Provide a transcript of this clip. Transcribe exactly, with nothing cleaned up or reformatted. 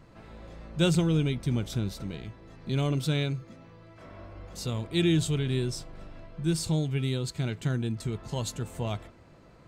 doesn't really make too much sense to me. You know what I'm saying? So it is what it is. This whole video is kind of turned into a clusterfuck.